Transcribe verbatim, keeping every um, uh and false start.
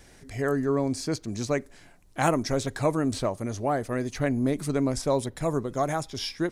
Repair your own system, just like Adam tries to cover himself and his wife. All right, they try and make for themselves a cover, but God has to strip